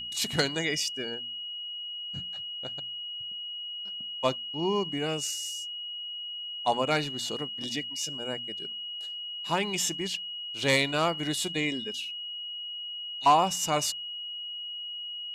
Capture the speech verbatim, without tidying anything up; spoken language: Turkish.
Küçük önüne geçti. Bak bu biraz avaraj bir soru. Bilecek misin merak ediyorum. Hangisi bir R N A virüsü değildir? A. SARS